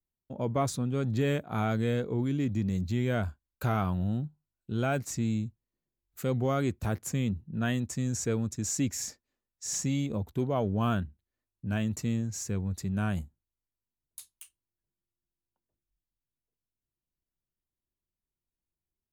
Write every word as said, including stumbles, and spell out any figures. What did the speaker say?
Ọbásanjọ́ jẹ́ ààrẹ orílẹ̀-èdè Nàìjíríà karùn-ún láti February thirteen, nineteen seventy-six sí October first, nineteen seventy-nine.